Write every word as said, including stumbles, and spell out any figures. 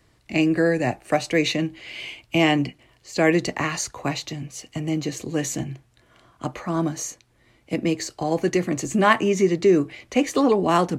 anger, that frustration, and started to ask questions and then just listen. I promise it makes all the difference. It's not easy to do. It takes a little while to